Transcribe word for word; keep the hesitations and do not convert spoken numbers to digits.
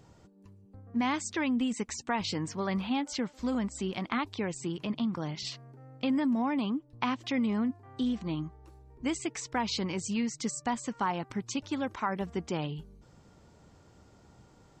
Mastering these expressions will enhance your fluency and accuracy in English. In the morning, afternoon, evening. This expression is used to specify a particular part of the day.